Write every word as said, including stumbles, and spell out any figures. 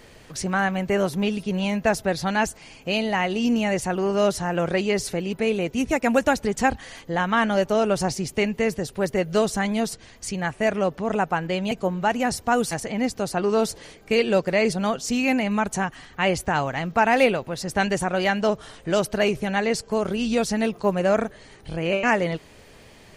Aproximadamente dos mil quinientas personas en la línea de saludos a los reyes Felipe y Leticia, que han vuelto a estrechar la mano de todos los asistentes después de dos años sin hacerlo por la pandemia y con varias pausas en estos saludos que, lo creáis o no, siguen en marcha a esta hora. En paralelo, pues se están desarrollando los tradicionales corrillos en el comedor real, en el